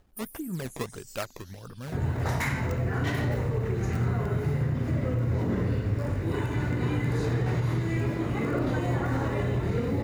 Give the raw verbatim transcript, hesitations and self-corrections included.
What do you make of it, Doctor Mortimer?